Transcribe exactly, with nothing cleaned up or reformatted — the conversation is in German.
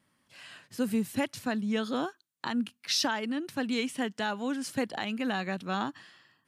so viel Fett verliere, anscheinend verliere ich es halt da, wo das Fett eingelagert war.